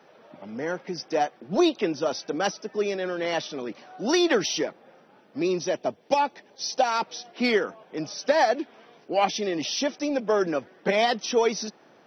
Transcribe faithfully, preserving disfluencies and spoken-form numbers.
America's debt weakens us domestically and internationally. Leadership means that the buck stops here. Instead, Washington is shifting the burden of bad choices